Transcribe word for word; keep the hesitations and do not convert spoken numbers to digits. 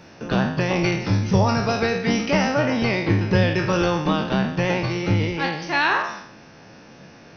काटेंगे फोन पर बेबी कह बड़ी है कि तेरे डिप्लोमा काटेंगे। अच्छा